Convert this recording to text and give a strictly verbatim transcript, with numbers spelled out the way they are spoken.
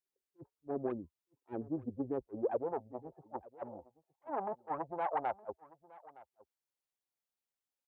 more money and give the business to you. At the end of the day, this is not family. When you meet original owners, like original owners, like